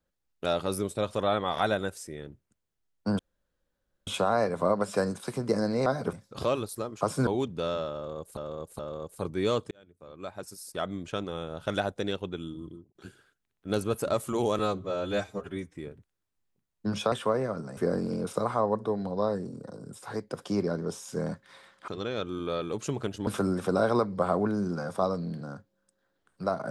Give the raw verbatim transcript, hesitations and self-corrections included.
لا قصدي مستحيل اختار العالم على نفسي يعني. مش عارف، اه بس يعني تفتكر دي انانيه؟ مش عارف. خالص لا، مش حاسس ان موجود ده. ف... ف... فرضيات يعني. فلا حاسس يا عم، مش انا اخلي حد تاني ياخد ال... الناس بتسقف له وانا بلاقي حريتي يعني. مش عارف شويه ولا ايه يعني. الصراحه برضه الموضوع يعني يستحق التفكير يعني، بس كان رأيي ال- الاوبشن ما كانش في ال- في الاغلب هقول فعلا لا.